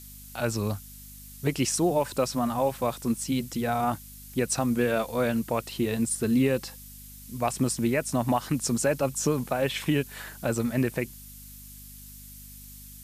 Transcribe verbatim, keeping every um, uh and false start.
Also wirklich so oft, dass man aufwacht und sieht, ja, jetzt haben wir euren Bot hier installiert. Was müssen wir jetzt noch machen zum Setup zum Beispiel? Also im Endeffekt